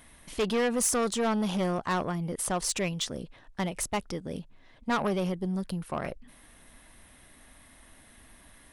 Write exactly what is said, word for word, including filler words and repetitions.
The figure of a soldier on the hill outlined itself strangely, unexpectedly, not where they had been looking for it.